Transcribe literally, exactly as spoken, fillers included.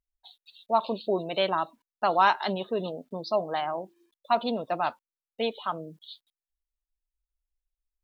ว่าคุณปูนไม่ได้รับแต่ว่าอันนี้คือหนูหนูส่งแล้วเท่าที่หนูจะแบบรีบทำ